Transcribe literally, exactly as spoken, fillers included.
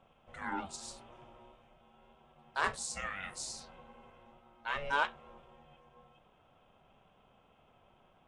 Girls. I'm serious. I'm not.